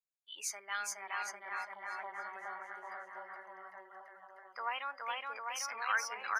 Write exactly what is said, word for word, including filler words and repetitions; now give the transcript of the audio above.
Isa lang nararamdaman ko. Though I don't think it's an hard